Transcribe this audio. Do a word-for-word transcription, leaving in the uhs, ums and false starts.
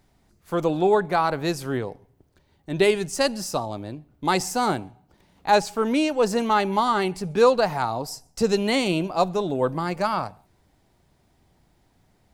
for the Lord God of Israel. And David said to Solomon, My son, as for me it was in my mind to build a house to the name of the Lord my God.